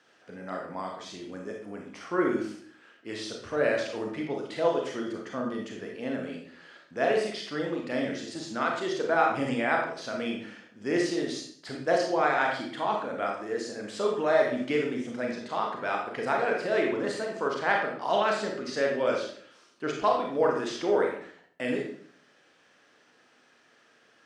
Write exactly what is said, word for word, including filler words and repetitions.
but in our democracy, when the, when truth is suppressed, or when people that tell the truth are turned into the enemy, that is extremely dangerous. This is not just about Minneapolis. I mean, this is, to, that's why I keep talking about this, and I'm so glad you've given me some things to talk about, because I got to tell you, when this thing first happened, all I simply said was, there's probably more to this story, and it,